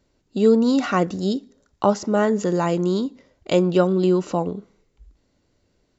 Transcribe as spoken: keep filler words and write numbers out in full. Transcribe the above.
Yuni Hadi Osman Zailani and Yong Lew Foong